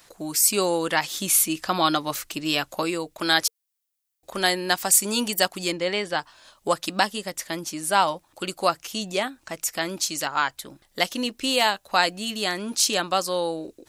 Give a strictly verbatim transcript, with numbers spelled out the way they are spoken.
sio rahisi kama wanavyofikiria. Kwa hiyo kuna kuna nafasi nyingi za kujiendeleza wakibaki katika nchi zao kuliko wakija katika nchi za watu. Lakini pia kwa ajili ya nchi ambazo